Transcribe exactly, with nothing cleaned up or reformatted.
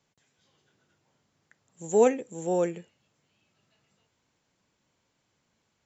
воль воль